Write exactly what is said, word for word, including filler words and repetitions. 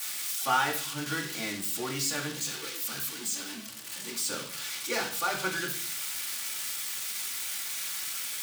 five hundred forty-seven, is that right, five forty-seven? I think so. Yeah, five hundred